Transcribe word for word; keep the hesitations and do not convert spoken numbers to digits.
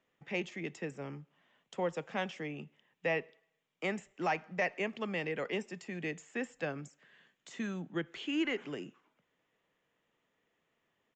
patriotism towards a country that in, like that implemented or instituted systems to repeatedly